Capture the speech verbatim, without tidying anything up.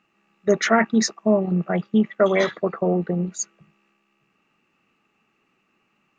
The track is owned by Heathrow Airport Holdings.